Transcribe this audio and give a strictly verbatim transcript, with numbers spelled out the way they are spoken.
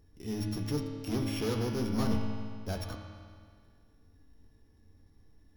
is to just give shareholders money. That's